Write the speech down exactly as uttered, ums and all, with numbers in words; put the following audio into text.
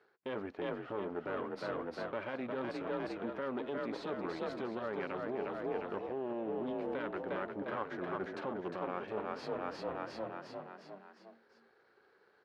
Everything hung in the balance, but had he done so, and found the empty submarine still lying at our wharf, the whole weak fabric of our concoction would have tumbled about our heads.